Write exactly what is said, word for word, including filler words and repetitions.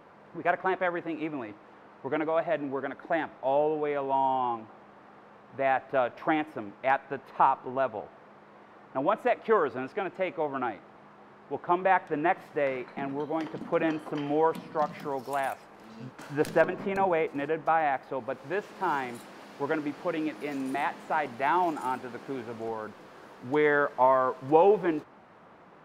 We got to clamp everything evenly. We're going to go ahead and we're going to clamp all the way along that uh, transom at the top level. Now once that cures, and it's going to take overnight, we'll come back the next day and we're going to put in some more structural glass. The seventeen oh eight knitted biaxial, but this time we're going to be putting it in matte side down onto the Coosa board, where our woven